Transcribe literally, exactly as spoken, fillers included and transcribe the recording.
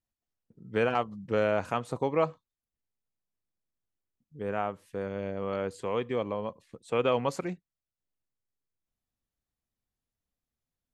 بيلعب آه، خمسة كبرى. بيلعب في آه، سعودي ولا في- سعودي او مصري؟